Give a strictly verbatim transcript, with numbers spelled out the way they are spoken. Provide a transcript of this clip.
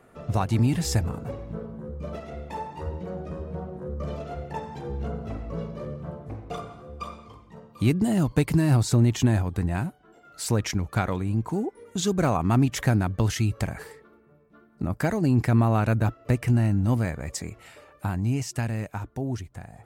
Wladimir Seman. Jedného pekného slnečného dňa slečnu Karolínku zobrala mamička na blží trh. No Karolínka mala rada pekné nové veci a nie staré a použité.